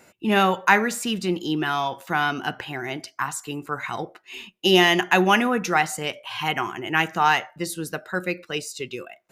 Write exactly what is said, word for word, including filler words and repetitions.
You know, I received an email from a parent asking for help, and I want to address it head on. And I thought this was the perfect place to do it.